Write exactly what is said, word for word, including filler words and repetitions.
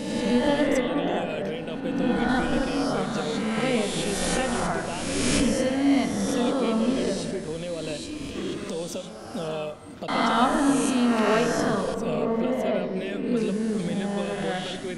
होने वाला है तो सब पता चला। प्लस सर आपने मतलब मैंने